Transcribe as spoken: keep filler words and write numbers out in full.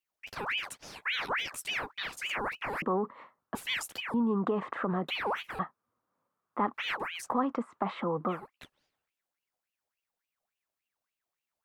A union gift from her. That's quite a special book.